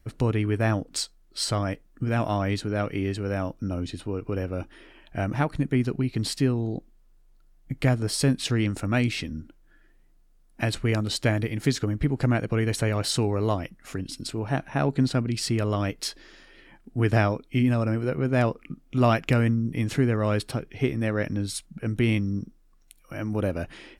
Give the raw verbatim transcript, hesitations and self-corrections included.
of body without sight, without eyes, without ears, without noses, whatever, um, how can it be that we can still gather sensory information as we understand it in physical? I mean, people come out of their body, they say, I saw a light, for instance. Well, how, how can somebody see a light without, you know what I mean, without, without light going in through their eyes, t- hitting their retinas and being, and whatever?